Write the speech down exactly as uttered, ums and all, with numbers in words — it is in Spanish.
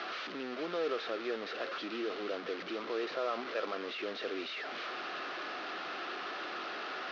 Ninguno de los aviones adquiridos durante el tiempo de Saddam permaneció en servicio.